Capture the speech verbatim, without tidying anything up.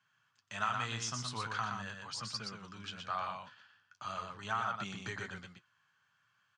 and I made some sort of comment or some sort of allusion about uh, Rihanna being bigger than